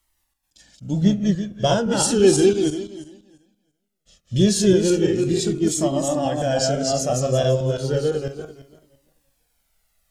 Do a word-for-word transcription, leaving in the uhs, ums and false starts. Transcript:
Bugün ben bir süredir bir süredir birçok insanla arkadaşlarımla sana dayanmak üzere